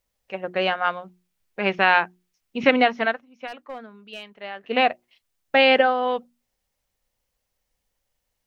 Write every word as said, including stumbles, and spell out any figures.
que es lo que llamamos pues esa inseminación artificial con un vientre de alquiler. Pero